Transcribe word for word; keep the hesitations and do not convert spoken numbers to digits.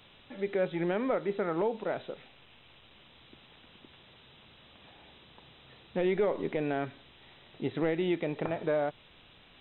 because you remember these are a low pressure. There you go. You can uh, it's ready. You can connect the